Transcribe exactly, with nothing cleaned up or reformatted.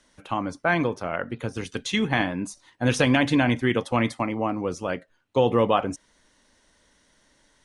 Thomas Bangalter, because there's the two hens, and they're saying nineteen ninety-three till twenty twenty-one was like Gold Robot and